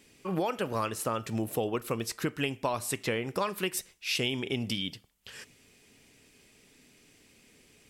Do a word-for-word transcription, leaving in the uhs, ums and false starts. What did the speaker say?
want Afghanistan to move forward from its crippling past sectarian conflicts, shame indeed.